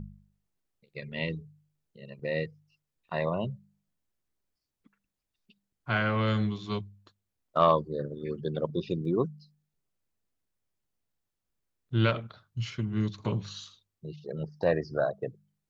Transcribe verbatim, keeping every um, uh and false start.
يا جماد، يا نبات، حيوان. حيوان بالظبط. اه ب- بنربيه في البيوت. لا، مش في البيوت خالص. مش مفترس بقى كده.